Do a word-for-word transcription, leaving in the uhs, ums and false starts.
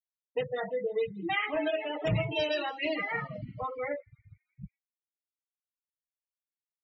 फिर पैसे देगी। वो मेरे पैसे नहीं दे रहे वापस। ओके